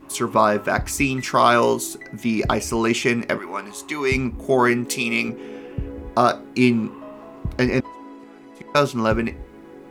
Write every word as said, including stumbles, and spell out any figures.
survive vaccine trials, the isolation everyone is doing, quarantining, uh, in, in, in twenty eleven,